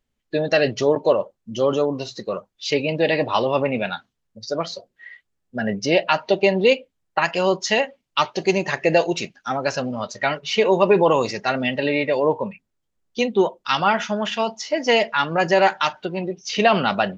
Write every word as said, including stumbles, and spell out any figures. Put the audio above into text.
তুমি তারে জোর করো, জোর জবরদস্তি করো, সে কিন্তু এটাকে ভালোভাবে নিবে না। বুঝতে পারছো? মানে যে আত্মকেন্দ্রিক, তাকে হচ্ছে আত্মকেন্দ্রিক থাকতে দেওয়া উচিত আমার কাছে মনে হচ্ছে, কারণ সে ওভাবে বড় হয়েছে, তার মেন্টালিটিটা ওরকমই। কিন্তু আমার সমস্যা হচ্ছে যে আমরা যারা আত্মকেন্দ্রিক ছিলাম না বা